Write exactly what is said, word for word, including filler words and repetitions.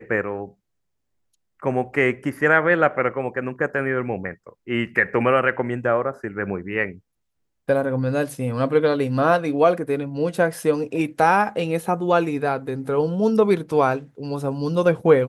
pero como que quisiera verla, pero como que nunca he tenido el momento. Y que tú me lo recomiendas ahora sirve muy bien. Te la recomiendo al cien. Una película animada, igual que tiene mucha acción y está en esa dualidad de entre un mundo virtual, como o sea, un mundo de juego,